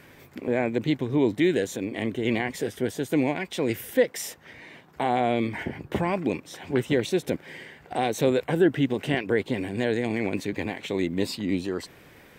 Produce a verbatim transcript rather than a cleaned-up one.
uh, the people who will do this and, and gain access to a system will actually fix um, problems with your system uh, so that other people can't break in, and they're the only ones who can actually misuse your